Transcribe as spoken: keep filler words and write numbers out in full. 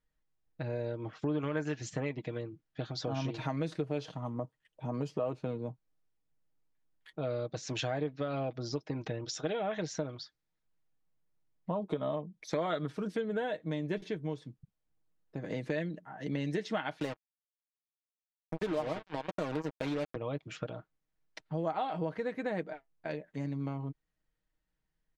المفروض ان هو نازل في السنه دي كمان في انا خمسة وعشرين. متحمس له فشخ عامة، متحمس له أوي الفيلم ده. آه بس مش عارف بقى بالظبط امتى يعني، بس غالبا على اخر السنه مثلا. ممكن اه، سواء المفروض الفيلم ده ما ينزلش في موسم، يعني فاهم، ما ينزلش مع افلام، ينزل هو لوحده. عامة هو نازل في اي وقت من الاوقات مش فارقه. هو اه هو كده كده هيبقى، يعني ما